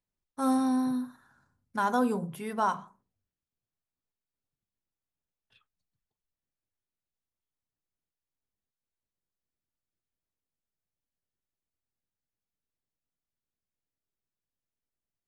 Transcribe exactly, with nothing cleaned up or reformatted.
嗯，拿到永居吧。